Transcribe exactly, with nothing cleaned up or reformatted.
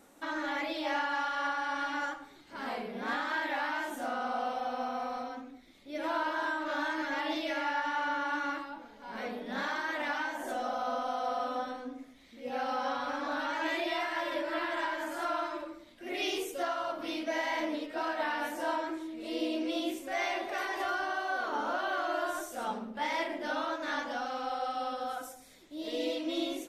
Perdonados y mis